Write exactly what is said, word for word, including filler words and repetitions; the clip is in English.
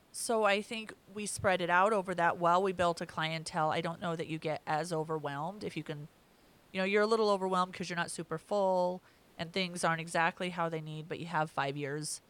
So I think we spread it out over that well. We built a clientele. I don't know that you get as overwhelmed if you can, you know, you're a little overwhelmed because you're not super full and things aren't exactly how they need, but you have five years